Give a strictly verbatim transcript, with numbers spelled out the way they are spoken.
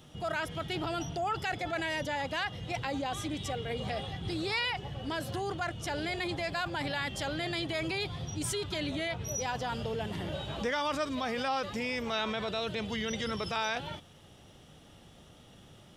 को राष्ट्रपति भवन तोड़ करके बनाया जाएगा, ये अय्याशी भी चल रही है। तो ये मजदूर वर्ग चलने नहीं देगा, महिलाएं चलने नहीं देंगी, इसी के लिए ये आज आंदोलन है। देखा हमारे साथ महिला थी, मैं बता दूं टेम्पू यूनियन की, उन्होंने बताया है